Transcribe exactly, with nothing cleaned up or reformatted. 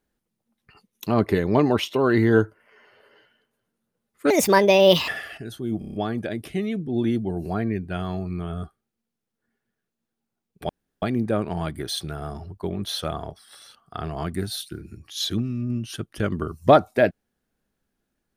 Okay, one more story here. For this Monday, as we wind down, can you believe we're winding down, uh, winding down August now? We're going south on August and soon September. But that